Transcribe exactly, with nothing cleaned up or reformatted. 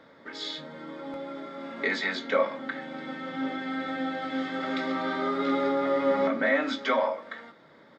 Is his dog. A man's dog